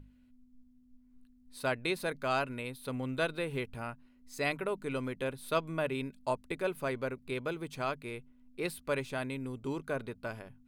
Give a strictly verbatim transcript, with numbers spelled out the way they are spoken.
ਸਾਡੀ ਸਰਕਾਰ ਨੇ ਸਮੁੰਦਰ ਦੇ ਹੇਠਾਂ ਸੈਂਕੜੋਂ kilometre submarine optical fibre cable ਵਿਛਾ ਕੇ ਇਸ ਪਰੇਸ਼ਾਨੀ ਨੂੰ ਦੂਰ ਕਰ ਦਿੱਤਾ ਹੈ।